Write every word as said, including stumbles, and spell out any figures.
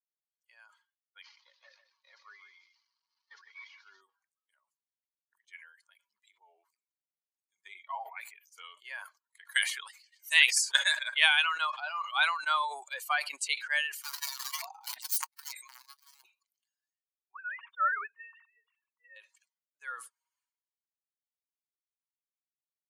Yeah, like every every age group, you know, every gender, like people, they all like it. So yeah, congratulations. Thanks. Yeah, I don't know. I don't. I don't know if I can take credit for. When I started with this, there.